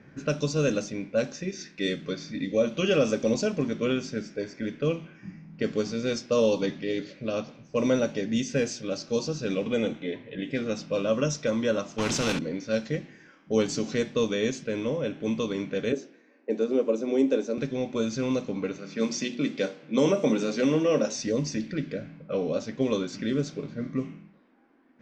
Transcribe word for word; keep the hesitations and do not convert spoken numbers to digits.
esta cosa de la sintaxis, que pues igual tú ya las de conocer porque tú eres este escritor, que pues es esto de que la forma en la que dices las cosas, el orden en el que eliges las palabras, cambia la fuerza del mensaje o el sujeto de este, ¿no? El punto de interés. Entonces me parece muy interesante cómo puede ser una conversación cíclica, no una conversación, una oración cíclica, o así como lo describes, por ejemplo.